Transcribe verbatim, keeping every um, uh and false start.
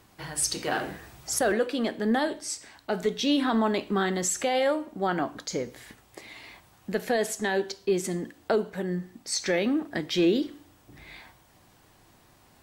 has to go. So looking at the notes of the G harmonic minor scale, one octave. The first note is an open string, a G.